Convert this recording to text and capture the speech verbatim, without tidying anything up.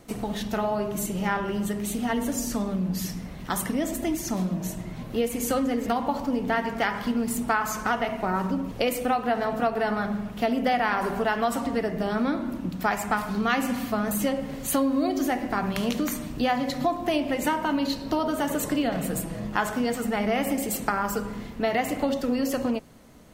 se constrói, que se realiza, que se realiza sonhos. As crianças têm sonhos. E esses sonhos, eles dão a oportunidade de estar aqui num espaço adequado. Esse programa é um programa que é liderado por a nossa primeira-dama, faz parte do Mais Infância. São muitos equipamentos e a gente contempla exatamente todas essas crianças. As crianças merecem esse espaço, merecem construir o seu conhecimento.